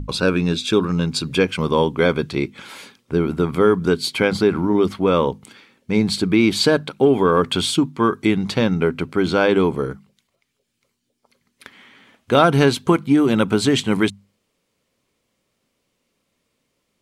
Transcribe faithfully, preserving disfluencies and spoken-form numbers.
having his children in subjection with all gravity. The, the verb that's translated ruleth well means to be set over or to superintend or to preside over. God has put you in a position of